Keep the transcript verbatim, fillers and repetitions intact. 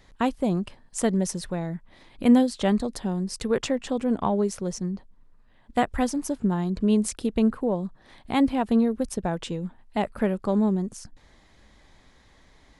"I think," said Missus Ware, in those gentle tones to which her children always listened, "that presence of mind means keeping cool and having your wits about you at critical moments."